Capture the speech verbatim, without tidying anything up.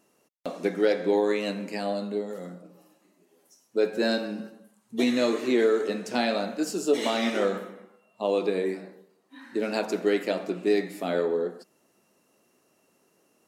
the Gregorian calendar. Or, but then we know here in Thailand, this is a minor holiday. You don't have to break out the big fireworks.